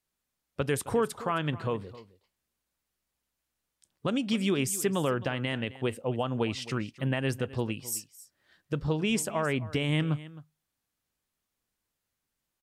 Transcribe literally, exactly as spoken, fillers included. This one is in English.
But there's courts, crime, and COVID. Let me give you a similar dynamic with a one-way street, and that is the police. The police are a damn